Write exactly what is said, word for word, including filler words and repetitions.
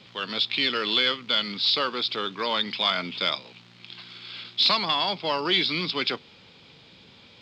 where Miss Keeler lived and serviced her growing clientele. Somehow, for reasons which